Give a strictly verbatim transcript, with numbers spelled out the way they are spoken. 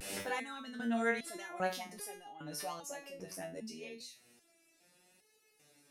But I know I'm in the minority for that one. I can't defend that one as well as I can defend the D H.